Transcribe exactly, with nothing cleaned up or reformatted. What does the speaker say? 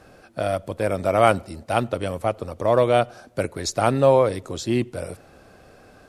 eh, poter andare avanti. Intanto abbiamo fatto una proroga per quest'anno e così per